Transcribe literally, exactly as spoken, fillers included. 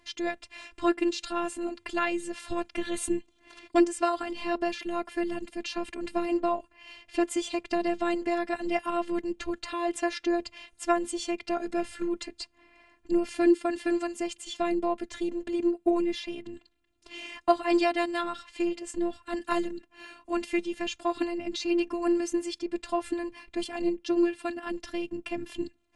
zerstört, Brücken, Straßen und Gleise fortgerissen. Und es war auch ein herber Schlag für Landwirtschaft und Weinbau. vierzig Hektar der Weinberge an der Ahr wurden total zerstört, zwanzig Hektar überflutet. Nur fünf von fünfundsechzig Weinbaubetrieben blieben ohne Schäden. Auch ein Jahr danach fehlt es noch an allem, und für die versprochenen Entschädigungen müssen sich die Betroffenen durch einen Dschungel von Anträgen kämpfen.